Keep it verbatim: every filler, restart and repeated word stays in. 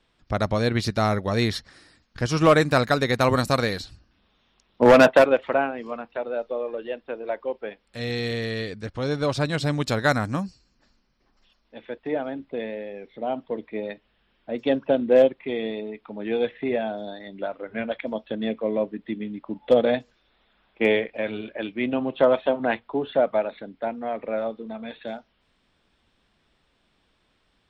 para poder visitar Guadix. Jesús Lorente, alcalde, ¿qué tal? Buenas tardes. Muy buenas tardes, Fran, y buenas tardes a todos los oyentes de la COPE. Eh, después de dos años hay muchas ganas, ¿no? Efectivamente, Fran, porque hay que entender que, como yo decía en las reuniones que hemos tenido con los vitivinicultores, que el, el vino muchas veces es una excusa para sentarnos alrededor de una mesa